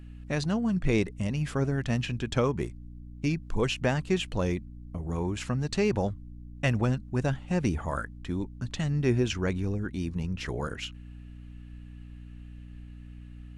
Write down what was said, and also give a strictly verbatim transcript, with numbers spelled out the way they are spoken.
As no one paid any further attention to Toby, he pushed back his plate, arose from the table, and went with a heavy heart to attend to his regular evening chores.